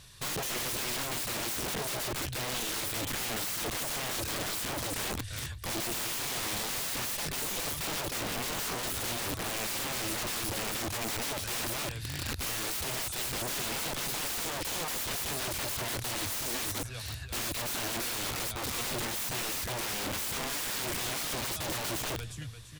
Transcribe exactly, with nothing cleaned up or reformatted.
battu.